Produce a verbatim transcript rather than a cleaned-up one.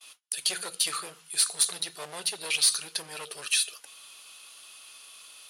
таких как тихая, искусная дипломатия и даже скрытое миротворчество.